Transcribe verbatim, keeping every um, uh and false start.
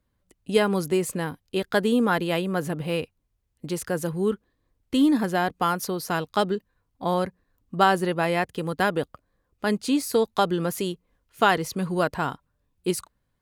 یا مزدیسنا ایک قدیم آریائی مذہب ہے جس کا ظہور تین ہزار پانچ سو سال قبل اور بعض روایات کے مطابق پنچیس سو قبل مسیح فارس میں ہوا تھا اس